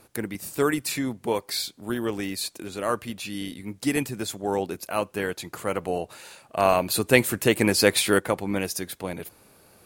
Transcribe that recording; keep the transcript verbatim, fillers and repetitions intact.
going to be thirty-two books re-released. There's an R P G. You can get into this world. It's out there. It's incredible. Um, so thanks for taking this extra couple minutes to explain it.